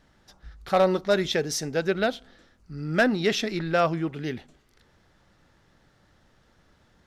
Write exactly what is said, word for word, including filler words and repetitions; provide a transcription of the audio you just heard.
karanlıklar içerisindedirler. Men yeşe illahu yudlil.